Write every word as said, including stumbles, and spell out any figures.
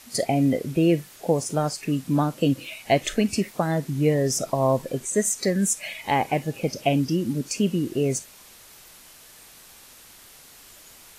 and they, of course, last week marking uh, twenty-five years of existence. Uh, Advocate Andy Mothibi is